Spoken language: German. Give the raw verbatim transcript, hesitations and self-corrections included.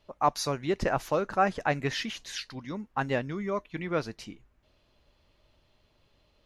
absolvierte erfolgreich ein Geschichtsstudium an der New York University.